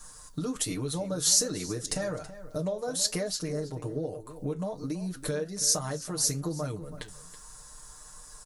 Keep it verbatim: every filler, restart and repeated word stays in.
Lootie was almost silly with terror, and although scarcely able to walk, would not leave Curdie's side for a single moment.